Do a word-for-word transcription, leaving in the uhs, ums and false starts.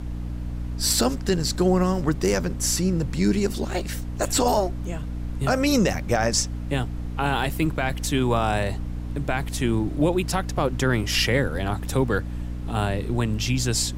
something is going on where they haven't seen the beauty of life. That's all. Yeah. yeah. I mean that, guys. Yeah. I, I think back to uh, back to what we talked about during Share in October, uh, when Jesus